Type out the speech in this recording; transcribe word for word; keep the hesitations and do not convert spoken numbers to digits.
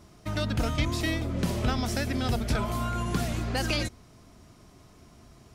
Και ό,τι προκύψει να είμαστε έτοιμοι να τα απεξέλθουμε.